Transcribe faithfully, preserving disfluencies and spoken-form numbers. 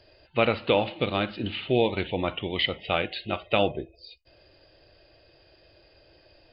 war das Dorf bereits in vorreformatorischer Zeit nach Daubitz